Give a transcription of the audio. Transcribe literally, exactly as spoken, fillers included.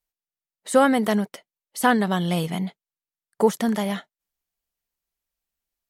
Suomentanut Sanna van Leeuwen. Kustantaja